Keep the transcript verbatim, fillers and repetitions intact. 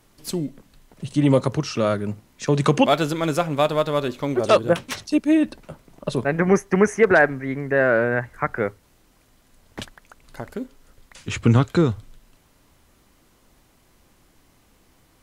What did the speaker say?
zu. Ich gehe die mal kaputt schlagen. Ich hau die kaputt. Warte, sind meine Sachen. Warte, warte, warte. Ich komme gerade wieder. T P. Achso. Nein, du musst, du musst hier bleiben wegen der äh, Hacke. Kacke? Ich bin Hacke.